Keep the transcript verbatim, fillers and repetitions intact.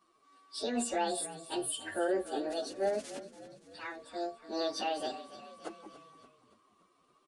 She was raised and schooled in Ridgewood County, New Jersey.